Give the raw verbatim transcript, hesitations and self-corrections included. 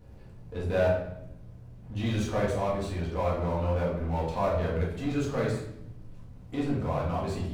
is that Jesus Christ obviously is God. We all know that. We've been well taught here. But if Jesus Christ isn't God, and obviously he